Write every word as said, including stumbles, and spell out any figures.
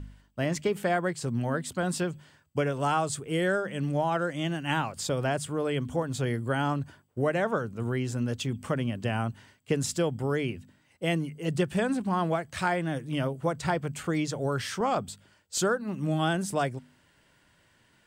Landscape fabrics are more expensive, but it allows air and water in and out. So that's really important. So your ground, whatever the reason that you're putting it down, can still breathe. And it depends upon what kind of, you know, what type of trees or shrubs. Certain ones like